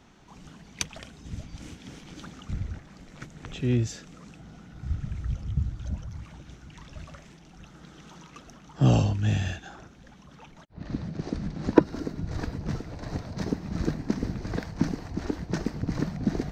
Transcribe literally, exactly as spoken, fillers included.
Jeez. Oh man.